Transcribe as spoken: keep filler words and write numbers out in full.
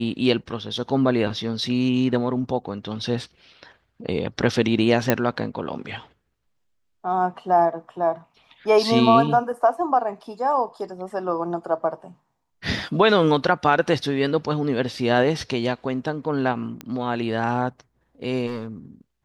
y, y el proceso de convalidación sí demora un poco, entonces eh, preferiría hacerlo acá en Colombia. Ah, claro, claro. ¿Y ahí mismo en Sí, donde estás, en Barranquilla, o quieres hacerlo en otra parte? bueno, en otra parte estoy viendo pues universidades que ya cuentan con la modalidad eh,